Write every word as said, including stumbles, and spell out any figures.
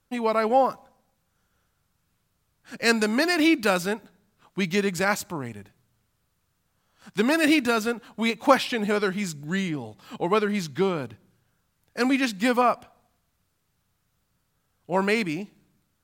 me what I want. And the minute he doesn't, we get exasperated. The minute he doesn't, we question whether he's real or whether he's good. And we just give up. Or maybe